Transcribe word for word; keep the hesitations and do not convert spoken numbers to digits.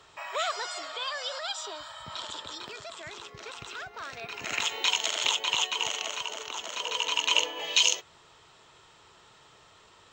That looks very delicious. To eat your dessert, just tap on it.